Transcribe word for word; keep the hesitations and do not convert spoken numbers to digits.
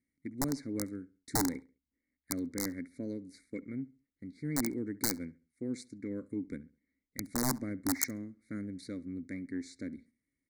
It was, however, too late. Albert had followed the footman, and hearing the order given, forced the door open, and followed by Beauchamp, found himself in the banker's study.